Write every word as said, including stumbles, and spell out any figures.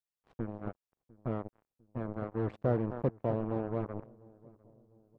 and, uh, and uh, we're starting football in oh eleven.